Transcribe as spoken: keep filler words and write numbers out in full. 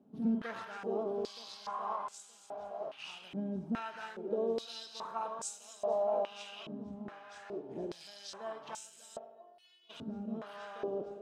دختر